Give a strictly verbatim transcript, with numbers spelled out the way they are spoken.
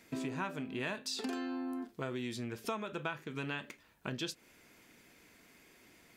If you haven't yet, where we're using the thumb at the back of the neck and just